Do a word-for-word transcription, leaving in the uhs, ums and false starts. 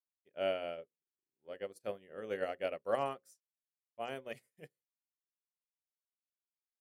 Uh, like I was telling you earlier, I got a Bronx. Finally,